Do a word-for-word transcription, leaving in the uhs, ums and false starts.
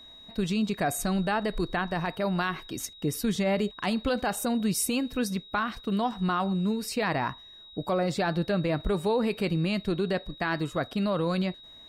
de indicação da deputada Raquel Marques, que sugere a implantação dos centros de parto normal no Ceará. O colegiado também aprovou o requerimento do deputado Joaquim Noronha